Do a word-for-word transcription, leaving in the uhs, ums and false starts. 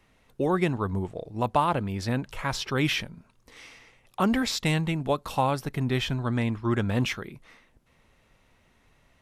organ removal, lobotomies, and castration. Understanding what caused the condition remained rudimentary.